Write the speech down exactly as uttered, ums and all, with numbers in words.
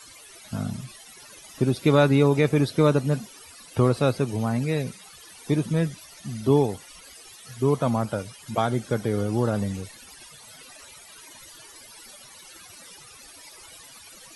हाँ, फिर उसके बाद ये हो गया। फिर उसके बाद अपने थोड़ा सा ऐसे घुमाएंगे, फिर उसमें दो दो टमाटर बारीक कटे हुए वो डालेंगे।